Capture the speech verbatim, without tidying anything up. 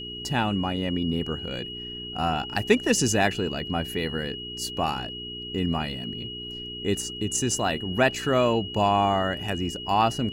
Town Miami neighborhood. Uh, I think this is actually like my favorite spot in Miami. It's it's this like retro bar. It has these awesome